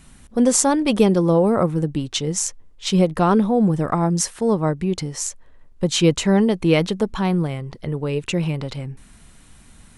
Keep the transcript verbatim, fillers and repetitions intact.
When the sun began to lower over the beaches, she had gone home with her arms full of arbutus, but she had turned at the edge of the pine land and waved her hand at him.